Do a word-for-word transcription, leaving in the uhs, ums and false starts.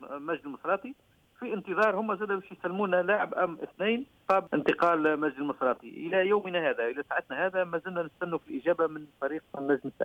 مجدي المصراتي في انتظار، هم زادوا باش يسلمونا لاعب ام اثنين قبل انتقال مجدي المصراتي. الى يومنا هذا الى ساعتنا هذا ما زلنا نستنوا في الاجابه من فريق النجم الساحلي.